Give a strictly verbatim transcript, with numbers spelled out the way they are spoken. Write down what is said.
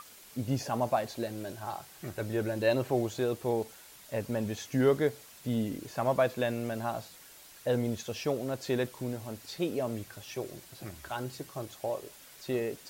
i de samarbejdslande, man har. Mm. Der bliver blandt andet fokuseret på, at man vil styrke de samarbejdslande, man har, administrationer til at kunne håndtere migration, altså mm. grænsekontrol, til,